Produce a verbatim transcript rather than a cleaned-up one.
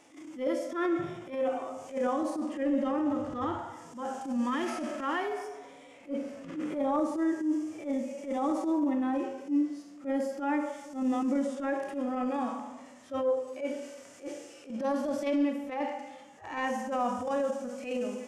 This time it, it also turned on the clock, but to my surprise, it, it also it, it also when I press start, the numbers start to run off. So it, it, it does the same effect as the boiled potato.